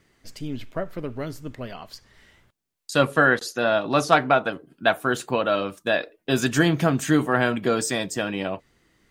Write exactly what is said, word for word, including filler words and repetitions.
as teams prep for the runs to the playoffs. So first, uh, let's talk about the that first quote of that. It was a dream come true for him to go to San Antonio.